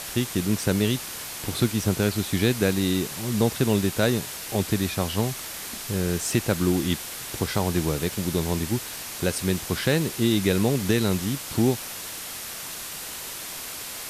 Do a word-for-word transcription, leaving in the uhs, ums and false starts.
et donc ça mérite, pour ceux qui s'intéressent au sujet, d'aller d'entrer dans le détail en téléchargeant euh, ces tableaux. Et prochain rendez-vous avec, on vous donne rendez-vous la semaine prochaine et également dès lundi pour